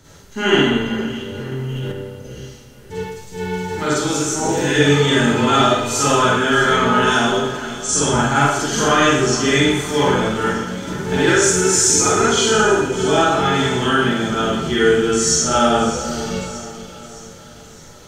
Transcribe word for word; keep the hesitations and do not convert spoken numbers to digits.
Hmm. I suppose it's all hitting me in the lap, so I've never gotten one out, so I have to try this game forever. I guess this, I'm not sure what I am learning about here, this, uh,